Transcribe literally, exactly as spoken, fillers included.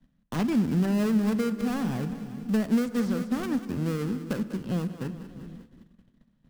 I didn't know nor replied, but Missus O'Shaughnessy knew, so she answered,